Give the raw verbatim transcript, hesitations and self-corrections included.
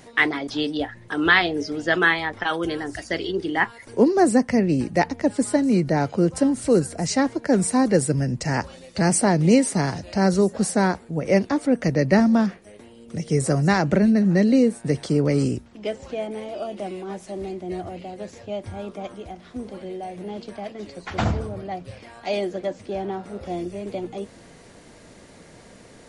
a Najeriya, amma yanzu zama ya kawo ni nan kasar Ingila. Umma Zakari da aka fi sani da Kultin Foods a shafukan sada zumunta ta sa nesa ta zo kusa wa 'yan Afirka da dama da ke zaune a birnin na Leeds da kewaye. Gaskiya na yi odan masan nan da na oda gaskiya ta yi daɗi, alhamdulillah na ji daɗin ta sosai wallahi. A yanzu gaskiya na huta yanzu yadda aiki